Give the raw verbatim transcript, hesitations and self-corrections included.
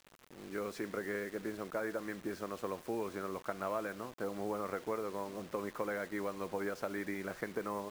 Yo siempre que, que pienso en Cádiz también pienso no solo en fútbol, sino en los carnavales, ¿no? Tengo muy buenos recuerdos con, con todos mis colegas aquí cuando podía salir y la gente no,